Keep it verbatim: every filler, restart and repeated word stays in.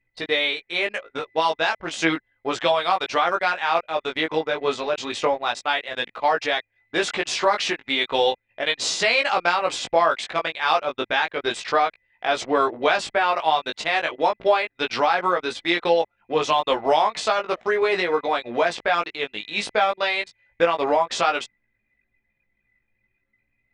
today. In the, while that pursuit was going on, the driver got out of the vehicle that was allegedly stolen last night and then carjacked this construction vehicle. An insane amount of sparks coming out of the back of this truck as we're westbound on the ten. At one point, the driver of this vehicle was on the wrong side of the freeway. They were going westbound in the eastbound lanes, then on the wrong side of